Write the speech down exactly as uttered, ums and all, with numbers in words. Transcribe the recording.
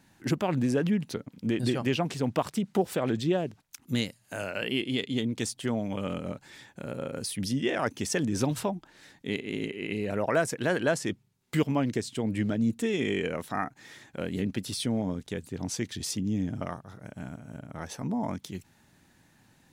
Je parle des adultes, des, des, des gens qui sont partis pour faire le djihad. Mais il euh, y, y a une question euh, euh, subsidiaire qui est celle des enfants. Et, et, et alors là, là, là, c'est purement une question d'humanité. Et, enfin, il euh, y a une pétition qui a été lancée, que j'ai signée euh, euh, récemment, qui est